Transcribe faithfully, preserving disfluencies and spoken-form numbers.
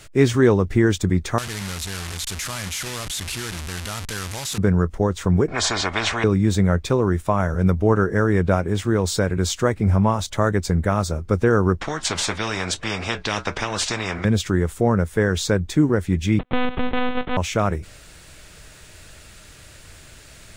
Israel appears to be targeting those areas to try and shore up security there. There have also been reports from witnesses of Israel using artillery fire in the border area. Israel said it is striking Hamas targets in Gaza, but there are reports of civilians being hit. The Palestinian Ministry of Foreign Affairs said two refugees al-Shadi